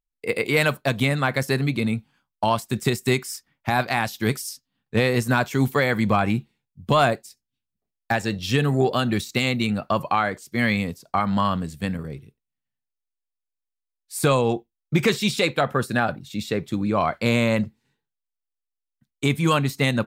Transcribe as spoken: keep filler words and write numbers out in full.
And again, like I said in the beginning, all statistics have asterisks. It's not true for everybody, but as a general understanding of our experience, our mom is venerated. So, because she shaped our personality, she shaped who we are. And if you understand the